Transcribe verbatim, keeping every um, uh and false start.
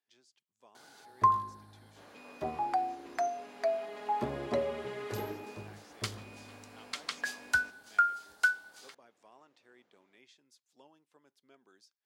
Flowing from its members